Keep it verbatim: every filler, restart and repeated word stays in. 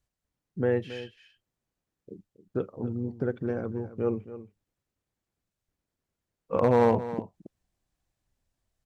ماشي. قلت لك لعبه، يلا. اه.